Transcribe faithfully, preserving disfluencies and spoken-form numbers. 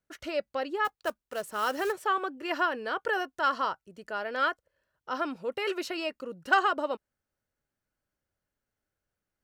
प्रकोष्ठे पर्याप्तप्रसाधनसामग्र्यः न प्रदत्ताः इति कारणात् अहं होटेल्विषये क्रुद्धः अभवम्।